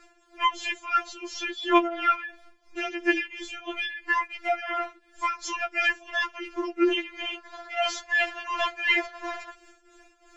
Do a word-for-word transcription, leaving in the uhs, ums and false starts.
Oggi faccio sessione delle televisioni italiane, faccio la telefonata di problemi che aspettano la telefonata.